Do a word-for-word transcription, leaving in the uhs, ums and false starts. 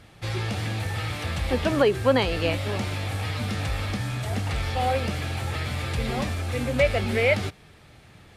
좀 더 이쁘네 이게. Sorry, you know, when you make a dress,